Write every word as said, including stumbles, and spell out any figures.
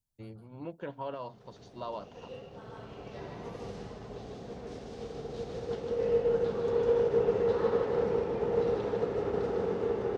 ممكن احاول اخصص لها وقت حتى.